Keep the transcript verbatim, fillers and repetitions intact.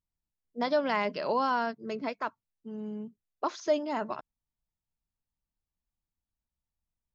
Nói chung là kiểu ờ, mình thấy tập um, boxing hay là võ